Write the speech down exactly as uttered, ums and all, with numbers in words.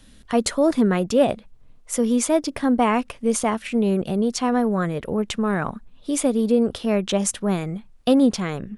I told him I did, so he said to come back this afternoon anytime I wanted or tomorrow. He said he didn't care just when, anytime.